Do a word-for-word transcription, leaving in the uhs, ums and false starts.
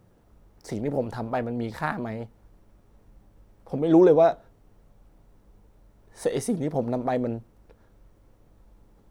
สิ่งที่ผมทำไปมันมีค่าไหมผมไม่รู้เลยว่าสิ่งที่ผมทำไปมัน